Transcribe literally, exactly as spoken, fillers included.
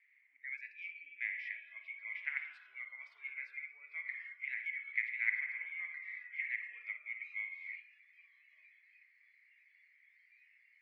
úgynevezett inkumbensek, akik a status quo-nak a haszonélvezői voltak, hívjuk őket világhatalomnak, ilyenek voltak mondjuk a